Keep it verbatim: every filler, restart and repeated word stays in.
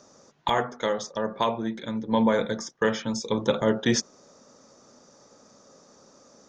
Art cars are public and mobile expressions of the artistic